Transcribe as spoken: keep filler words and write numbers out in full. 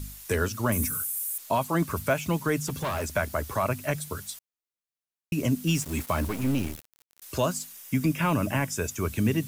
there's Grainger, offering professional-grade supplies backed by product experts and easily find what you need. Plus, you can count on access to a committed